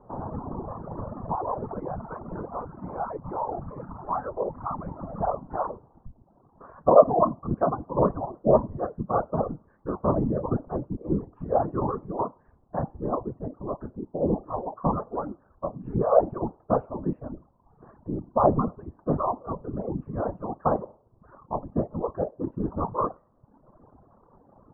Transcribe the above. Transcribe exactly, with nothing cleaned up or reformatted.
Follow the adventures of G I. Joe in Marvel Comics. Hello everyone, I'm Kevin Floyd on G X Express. Your friendly neighborhood nineteen eighties G I. Joe reviewer. And today I'll be taking a look at the full Marvel comic run of G I. Joe Special Edition, the bi-monthly spin-off of the main G I. Joe title. I'll be taking a look at issues number